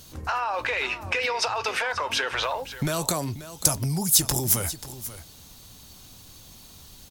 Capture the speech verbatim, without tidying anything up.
Ah, oké. Okay. Ken je onze autoverkoopservice al? Melkan, dat moet je proeven.